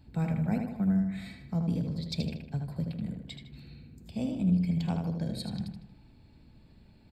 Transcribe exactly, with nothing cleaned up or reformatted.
bottom right corner, I'll be able to take a quick note. Okay, and you can toggle those on.